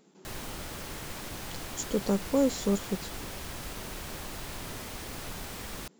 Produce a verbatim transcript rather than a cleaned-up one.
что такое серфить